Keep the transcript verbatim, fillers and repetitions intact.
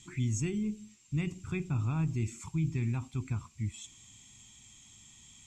Puis ell Ned prépara des fruits de l'artocarpus.